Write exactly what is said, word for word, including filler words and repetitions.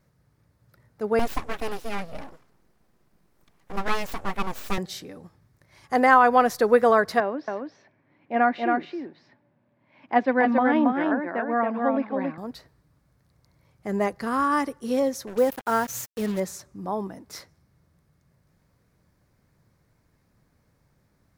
the ways that we're going to hear you, and the ways that we're going to sense you. And now I want us to wiggle our toes in our shoes, in our shoes. As a reminder, As a reminder that we're on that holy, holy ground, and that God is with us in this moment.